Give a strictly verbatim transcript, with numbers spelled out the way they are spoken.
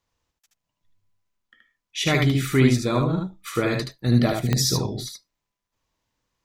Shaggy frees Velma, Fred, and Daphne's souls.